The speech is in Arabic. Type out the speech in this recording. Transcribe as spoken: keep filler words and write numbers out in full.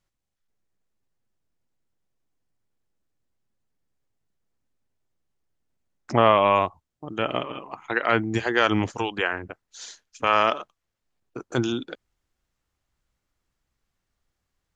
اه اه ده حاجة، دي حاجة المفروض يعني ده. ف ال...